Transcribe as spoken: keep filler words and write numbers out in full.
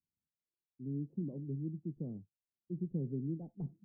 Vì khi mà ông đến với Đức Chúa Trời, Đức Chúa Trời dường như đã đặt